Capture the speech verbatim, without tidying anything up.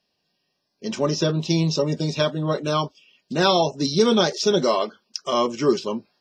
In twenty seventeen, so many things happening right now. Now, the Yemenite synagogue of Jerusalem,